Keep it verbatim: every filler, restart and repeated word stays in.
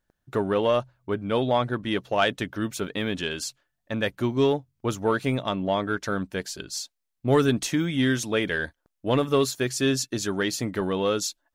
Gorilla would no longer be applied to groups of images, and that Google was working on longer-term fixes. More than two years later, one of those fixes is erasing Gorilla's